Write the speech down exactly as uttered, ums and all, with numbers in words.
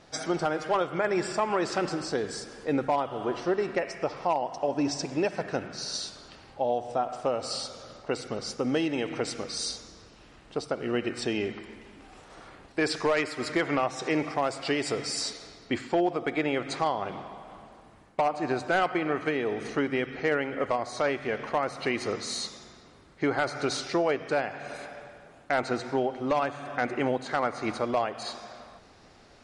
And it's one of many summary sentences in the Bible which really gets to the heart of the significance of that first Christmas, the meaning of Christmas. Just let me read it to you. This grace was given us in Christ Jesus before the beginning of time, but it has now been revealed through the appearing of our Saviour, Christ Jesus, who has destroyed death and has brought life and immortality to light.